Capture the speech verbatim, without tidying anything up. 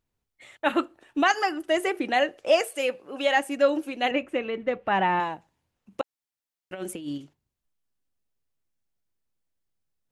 Más me gustó ese final. Ese hubiera sido un final excelente para Thrones y